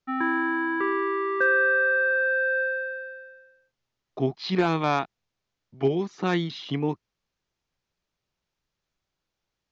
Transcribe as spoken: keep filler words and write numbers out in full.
こちらは防災種目。